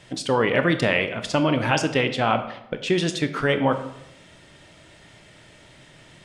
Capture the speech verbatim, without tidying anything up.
story every day of someone who has a day job but chooses to create more